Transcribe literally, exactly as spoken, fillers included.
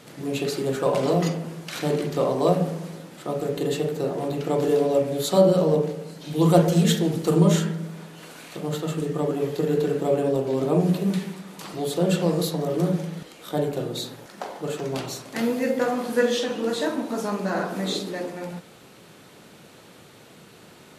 Меньше всего шо Allah, шайт ите Allah, шакыр келешекте андый проблемалар булса да, алар булырга тиеш, ул тормыш. Тормышта шундый проблема, төрле-төрле проблемалар булырга мөмкин. Булса, иншалла, без аларны хәл итәбез. Борчылмагыз. Ә инде тагын төзелешләр булачакмы Казанда мәчетләрнең?